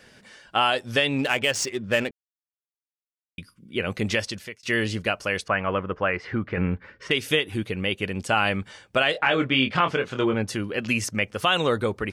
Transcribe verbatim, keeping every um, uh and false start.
Uh, then I guess it, then, it, you know, congested fixtures. You've got players playing all over the place who can stay fit, who can make it in time. But I, I would be confident for the women to at least make the final or go pretty